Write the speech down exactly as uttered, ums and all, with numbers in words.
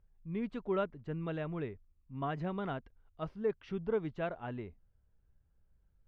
नीच कुळात जन्मल्यामुळे माझ्या मनात असले क्षुद्र विचार आले.